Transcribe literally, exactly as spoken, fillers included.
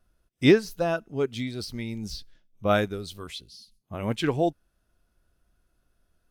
Is that what Jesus means by those verses? I want you to hold